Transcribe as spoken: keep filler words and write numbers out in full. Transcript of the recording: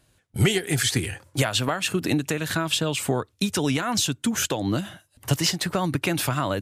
meer investeren. Ja, ze waarschuwt in de Telegraaf zelfs voor Italiaanse toestanden. Dat is natuurlijk wel een bekend verhaal. Hè?